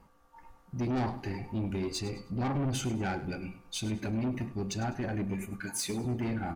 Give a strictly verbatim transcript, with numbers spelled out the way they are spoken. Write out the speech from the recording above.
Di notte, invece, dormono sugli alberi, solitamente appoggiate alle biforcazioni dei rami.